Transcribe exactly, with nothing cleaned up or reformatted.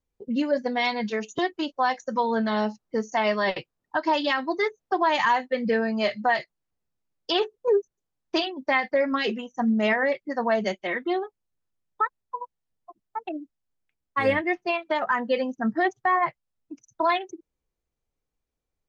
you as the manager should be flexible enough to say like, okay, yeah, well, this is the way I've been doing it. But if you think that there might be some merit to the way that they're doing it, I yeah. understand that I'm getting some pushback. Explain to